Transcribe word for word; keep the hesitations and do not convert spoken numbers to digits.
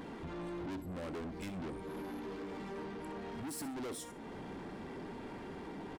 with modern India. This symbol of